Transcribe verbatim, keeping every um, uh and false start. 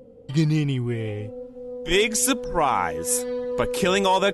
Anyway. Big surprise. But killing all the